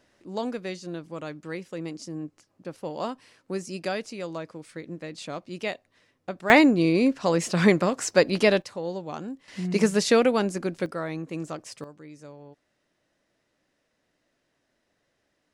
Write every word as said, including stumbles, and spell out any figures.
Longer version of what I briefly mentioned before was you go to your local fruit and veg shop, you get a brand new polystyrene box, but you get a taller one mm. because the shorter ones are good for growing things like strawberries or